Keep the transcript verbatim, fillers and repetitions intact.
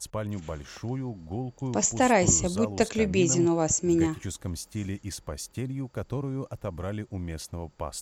спальню большую, гулкую, Постарайся, будь так любезен у вас меня. В готическом стиле и с постелью, которую отобрали у местного пастора.